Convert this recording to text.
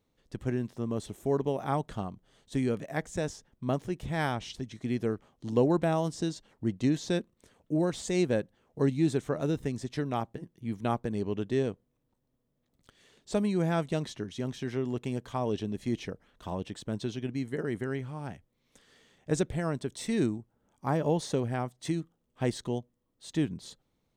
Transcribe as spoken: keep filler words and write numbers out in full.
to put it into the most affordable outcome. So you have excess monthly cash that you could either lower balances, reduce it, or save it, or use it for other things that you're not been, you've not been able to do. Some of you have youngsters. Youngsters are looking at college in the future. College expenses are going to be very, very high. As a parent of two, I also have two high school students.